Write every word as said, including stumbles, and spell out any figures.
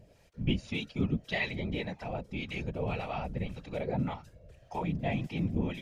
බිස්වීක් YouTube channel එකෙන් ගෙන තවත් වීඩියෝ එකකට ඔයාලව ආදරෙන් එකතු කරගන්නවා. Covid nineteen goalie